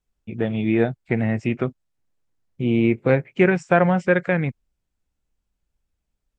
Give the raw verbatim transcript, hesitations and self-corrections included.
de mi vida que necesito. Y pues quiero estar más cerca de mi